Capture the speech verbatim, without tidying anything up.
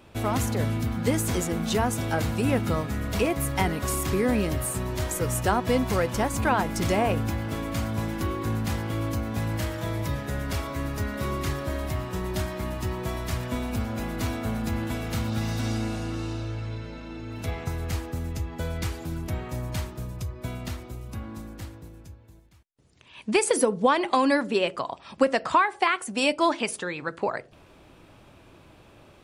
Froster. This isn't just a vehicle, it's an experience. So stop in for a test drive today. This is a one-owner vehicle with a Carfax Vehicle History Report.